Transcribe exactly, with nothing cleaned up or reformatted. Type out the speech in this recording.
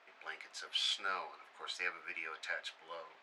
blankets of snow, and of course they have a video attached below.